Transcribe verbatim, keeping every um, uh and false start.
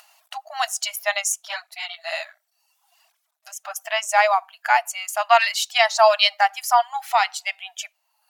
tu cum îți gestionezi cheltuielile? Îți păstrezi, ai o aplicație sau doar știi așa orientativ sau nu faci de principiu